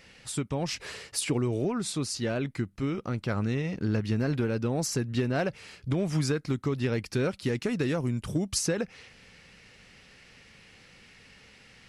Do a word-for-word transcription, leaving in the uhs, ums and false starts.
se penche sur le rôle social que peut incarner la Biennale de la danse, cette biennale dont vous êtes le co-directeur, qui accueille d'ailleurs une troupe, celle